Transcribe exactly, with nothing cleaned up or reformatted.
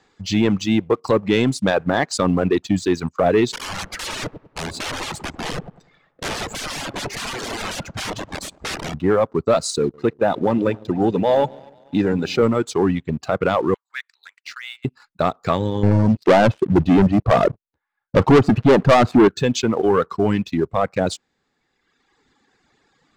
G M G Book Club Games, Mad Max on Monday, Tuesdays, and Fridays. Gear up with us. So click that one link to rule them all, either in the show notes or you can type it out real quick, linktree.com slash the G M G pod. Of course, if you can't toss your attention or a coin to your podcast,